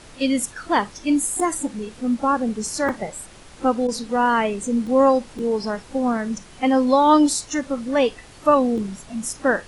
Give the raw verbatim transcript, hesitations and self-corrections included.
It is cleft incessantly from bottom to surface. Bubbles rise and whirlpools are formed, and a long strip of lake foams and spurts.